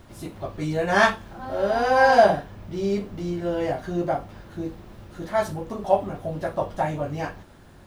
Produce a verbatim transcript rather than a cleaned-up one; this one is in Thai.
สิบกว่าปีแล้วนะเออดีดีเลยอ่ะคือแบบคือคือถ้าสมมติเพิ่งคบเนี่ยคงจะตกใจกว่านี้